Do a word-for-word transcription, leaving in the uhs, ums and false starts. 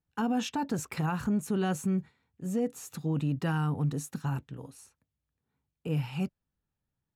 Aber statt es krachen zu lassen, sitzt Rudi da und ist ratlos. Er hätte